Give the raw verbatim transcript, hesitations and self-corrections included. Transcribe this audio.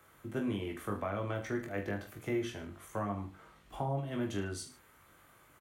the need for biometric identification from palm images